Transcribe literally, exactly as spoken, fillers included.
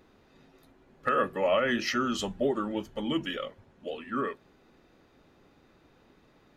Paraguay shares a border with Bolivia, while Europe.